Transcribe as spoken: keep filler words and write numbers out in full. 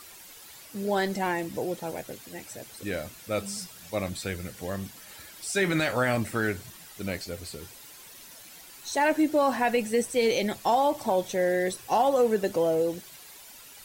one time, but we'll talk about that in the next episode. Yeah, that's mm-hmm. what I'm saving it for. I'm saving that round for the next episode. Shadow people have existed in all cultures, all over the globe.